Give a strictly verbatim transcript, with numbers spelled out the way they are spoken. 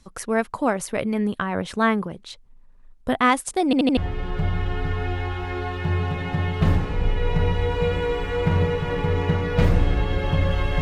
books were of course written in the Irish language. But as to the name...